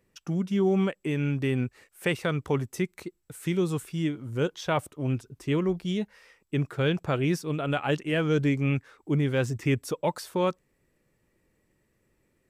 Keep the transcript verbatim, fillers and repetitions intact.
Studium in den Fächern Politik, Philosophie, Wirtschaft und Theologie in Köln, Paris und an der altehrwürdigen Universität zu Oxford.